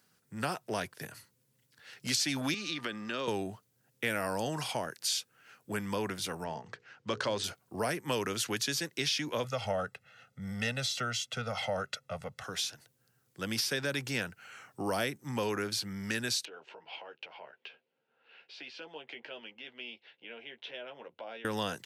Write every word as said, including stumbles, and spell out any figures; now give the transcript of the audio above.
not like them. You see, we even know in our own hearts when motives are wrong, because right motives, which is an issue of the heart, ministers to the heart of a person. Let me say that again. Right motives minister from heart to heart. See, someone can come and give me, you know, here, Chad, I want to buy your lunch.